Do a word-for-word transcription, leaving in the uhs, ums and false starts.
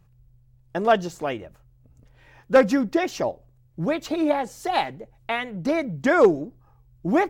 and legislative. The judicial, which he has said and did do with